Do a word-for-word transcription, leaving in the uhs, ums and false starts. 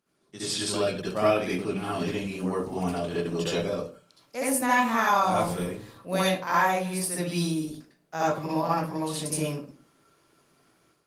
It's just like the product they putting out, it ain't even worth going out there to go check out. It's not how when I used to be uh, on a promotion team,